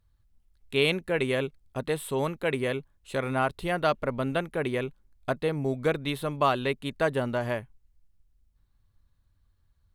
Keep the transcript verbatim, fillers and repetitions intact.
ਕੇਨ ਘੜਿਅਲ ਅਤੇ ਸੋਨ ਘੜਿਅਲ ਸ਼ਰਨਾਰਥੀਆਂ ਦਾ ਪ੍ਰਬੰਧਨ ਘੜਿਅਲ ਅਤੇ ਮੂਗਰ ਦੀ ਸੰਭਾਲ ਲਈ ਕੀਤਾ ਜਾਂਦਾ ਹੈ।